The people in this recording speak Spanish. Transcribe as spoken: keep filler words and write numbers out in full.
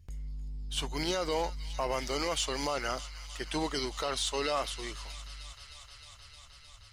Su cuñado abandonó a su hermana, que tuvo que educar sola a su hijo.